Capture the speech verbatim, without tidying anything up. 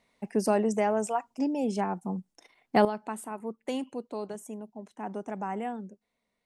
É que os olhos delas lacrimejavam. Ela passava o tempo todo, assim, no computador trabalhando